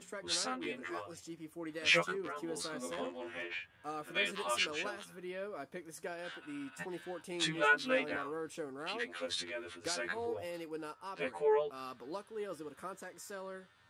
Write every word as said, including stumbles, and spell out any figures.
Track nine, we have an Atlas G P forty dash two with Q S I set. Uh, for those who didn't see the last video, I picked this guy up at the twenty fourteen Roadshow in Raleigh. Got it home and it would not operate. Uh, but luckily I was able to contact the seller.